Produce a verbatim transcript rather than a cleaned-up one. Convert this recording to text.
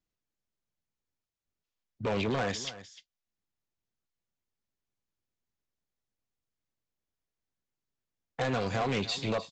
Bom demais. É, não, realmente, não dá,